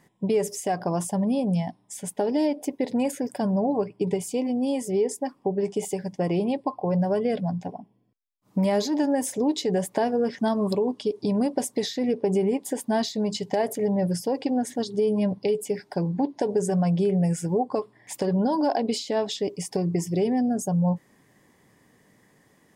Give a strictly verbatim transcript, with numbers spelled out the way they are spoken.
без всякого сомнения, составляет теперь несколько новых и доселе неизвестных публике стихотворений покойного Лермонтова. Неожиданный случай доставил их нам в руки, и мы поспешили поделиться с нашими читателями высоким наслаждением этих как будто бы замогильных звуков, столь много обещавшей и столь безвременно замолкшей.